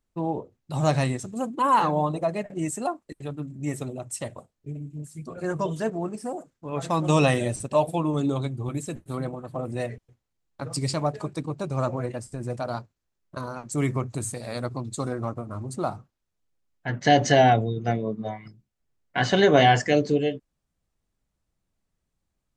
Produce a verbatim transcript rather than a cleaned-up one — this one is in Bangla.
তো ধরা খাই গেছে, বলছে না ও অনেক আগে দিয়েছিলাম এই জন্য নিয়ে চলে যাচ্ছে এখন। তো এরকম যে বলিছে, ও সন্দেহ লাগে গেছে, তখন ওই লোকে ধরিছে, ধরে মনে করো যে আর জিজ্ঞাসাবাদ করতে করতে ধরা পড়ে গেছে যে তারা আহ চুরি করতেছে, এরকম চোরের ঘটনা, বুঝলা? আচ্ছা আচ্ছা, বুঝলাম বুঝলাম। আসলে ভাই আজকাল চোরের